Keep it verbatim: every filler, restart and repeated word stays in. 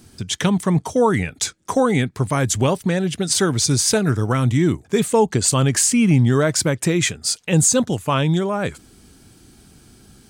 come from Corient. Corient provides wealth management services centered around you. They focus on exceeding your expectations and simplifying your life.